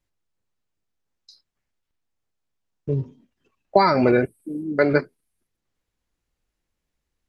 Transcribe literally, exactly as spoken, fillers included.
อืมกว้างมันจะมันจะ